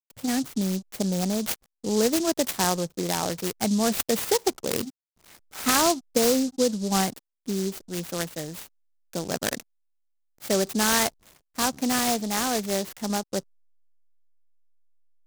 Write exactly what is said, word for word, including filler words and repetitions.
parents need to manage living with a child with food allergy, and more specifically, how they would want these resources delivered. So it's not, how can I as an allergist come up with